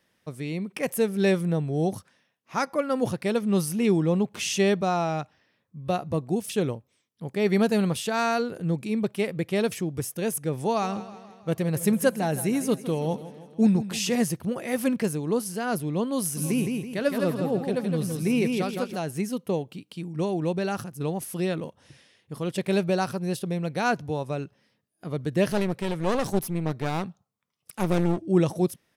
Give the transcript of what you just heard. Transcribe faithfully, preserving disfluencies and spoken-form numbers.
כוכבים, קצב לב נמוך, הכל נמוך, הכלב נוזלי, הוא לא נוקשה ב, ב, בגוף שלו, אוקיי? ואם אתם למשל נוגעים בכ, בכלב שהוא בסטרס גבוה, ואתם מנסים קצת להזיז אותו, הוא נוקשה, זה כמו אבן כזה, הוא לא זז, הוא לא נוזלי. כלב רגוע, הוא כלב נוזלי, אפשר קצת להזיז אותו, כי, כי הוא לא, הוא לא בלחץ, זה לא מפריע לו. יכול להיות שהכלב בלחץ מזה שאתם באים לגעת בו, אבל, אבל בדרך כלל אם הכלב לא לחוץ ממגע, אבל הוא, הוא לחוץ